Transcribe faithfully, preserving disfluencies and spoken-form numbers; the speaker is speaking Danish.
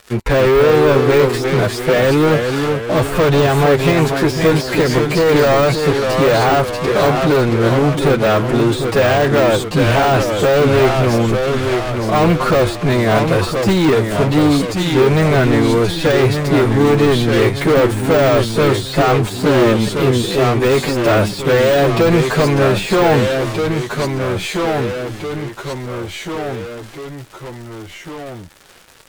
en periode, hvor væksten er faldet, og for de amerikanske selskaber gælder også, at de har haft oplevet en valuta, der er blevet stærkere. De har stadigvæk nogle omkostninger, der stiger, fordi lønningerne i U S A stiger hurtigt, end de har gjort før, og så samtidig en, en, en vækst, der er sværere. Den kombination, den kombination, den kombination, den kombination,